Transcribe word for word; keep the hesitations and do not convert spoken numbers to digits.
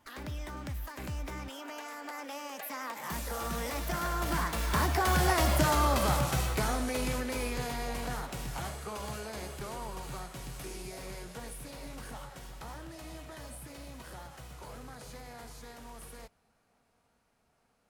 אני לא מפחד, אני מהמנצח. הכל לטוב, הכל לטוב, גם אם נראה רע, הכל לטוב, תהיה בשמחה, אני בשמחה, כל מה שהשם עושה